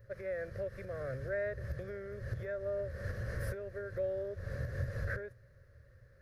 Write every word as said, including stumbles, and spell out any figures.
Again, Pokemon red, blue, yellow, silver, gold, crystal.